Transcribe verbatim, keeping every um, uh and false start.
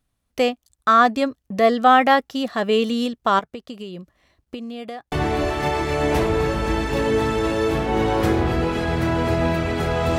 ത്തെ ആദ്യം ദൽവാഡ കി ഹവേലിയിൽ പാർപ്പിക്കുകയും പിന്നീട്